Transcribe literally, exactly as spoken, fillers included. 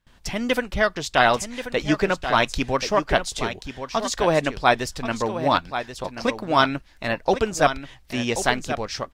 ten different character styles different that you can apply keyboard shortcuts to. Keyboard I'll just go ahead and apply this to number one. So I'll click one, and it opens up the assign keyboard shortcut.